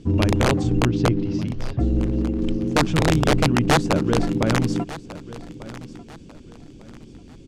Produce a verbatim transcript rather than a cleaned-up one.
by belts or safety seats. Fortunately, you can reduce that risk by almost